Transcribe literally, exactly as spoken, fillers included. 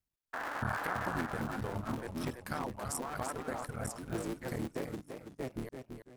Kapo ni demando, ĉirkaŭas kvardek raziloj kaj dek.